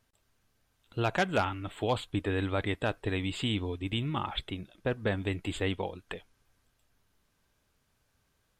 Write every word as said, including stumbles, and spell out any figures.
La Kazan fu ospite del varietà televisivo di Dean Martin per ben ventisei volte.